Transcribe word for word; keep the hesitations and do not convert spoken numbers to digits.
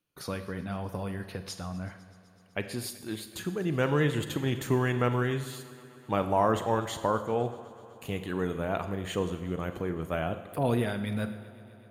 looks like right now with all your kits down there. I just, there's too many memories. There's too many touring memories. My Lars Orange Sparkle, can't get rid of that. How many shows have you and I played with that? Oh, yeah. I mean, that